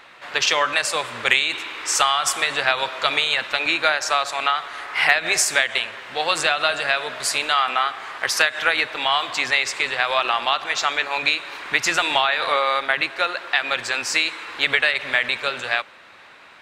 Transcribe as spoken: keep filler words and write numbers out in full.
The shortness of breath, सांस में जो है वो कमी या तंगी का एहसास होना, हैवी स्वेटिंग, बहुत ज़्यादा जो है वो पसीना आना एटसेट्रा, ये तमाम चीज़ें इसके जो है वो अलामात में शामिल होंगी। Which is a medical emergency, ये बेटा एक मेडिकल जो है